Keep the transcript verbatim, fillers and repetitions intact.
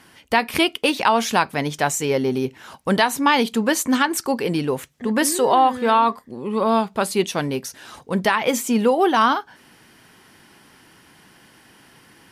Da krieg ich Ausschlag, wenn ich das sehe, Lilly. Und das meine ich, du bist ein Hansguck in die Luft. Du bist so, ach ja, oh, passiert schon nichts. Und da ist die Lola